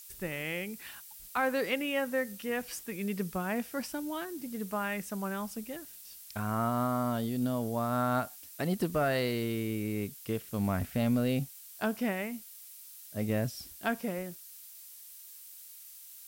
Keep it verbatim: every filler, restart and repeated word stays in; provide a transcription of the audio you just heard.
Thing. Are there any other gifts that you need to buy for someone? Do you need to buy someone else a gift? Ah, you know what? I need to buy a gift for my family. Okay. I guess. Okay.